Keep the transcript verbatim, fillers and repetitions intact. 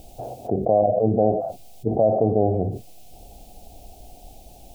C'est pas à cause d'un, c'est pas à cause d'un jeu.